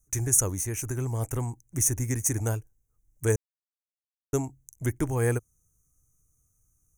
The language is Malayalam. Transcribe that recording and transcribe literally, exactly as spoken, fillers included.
ത്തിന്റെ സവിശേഷതകൾ മാത്രം വിശദീകരിച്ചിരുന്നാൽ വേറെ വിട്ടുപോയാലോ?